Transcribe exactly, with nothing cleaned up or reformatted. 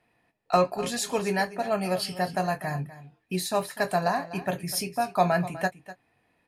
El curs és coordinat per la Universitat d'Alacant i Softcatalà hi participa com a entitat.